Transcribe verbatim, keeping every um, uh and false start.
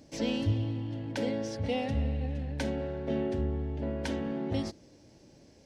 See this girl.